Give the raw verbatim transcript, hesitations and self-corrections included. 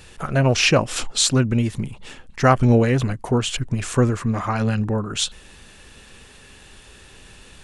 A continental shelf slid beneath me, dropping away as my course took me further from the highland borders.